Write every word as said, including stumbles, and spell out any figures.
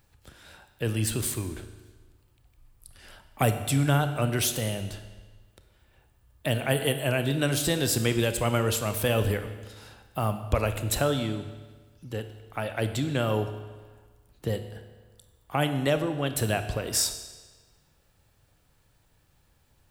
at least with food. I do not understand, and I and, and I didn't understand this, and maybe that's why my restaurant failed here. Um, but I can tell you that I, I do know that I never went to that place